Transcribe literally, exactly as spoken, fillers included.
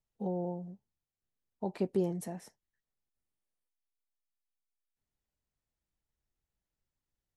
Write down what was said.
¿O, o qué piensas?